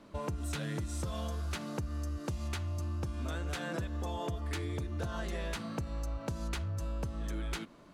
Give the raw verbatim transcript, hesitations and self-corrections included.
Цей сон мене не покидає.